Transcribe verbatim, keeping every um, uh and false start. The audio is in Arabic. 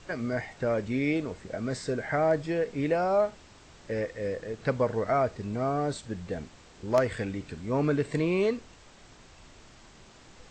محتاجين وفي أمس الحاجة إلى تبرعات الناس بالدم. الله يخليكم. يوم الاثنين